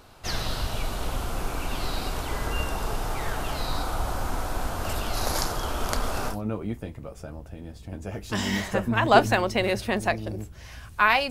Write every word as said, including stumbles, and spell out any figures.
I want to know what you think about simultaneous transactions and stuff. I love simultaneous transactions. I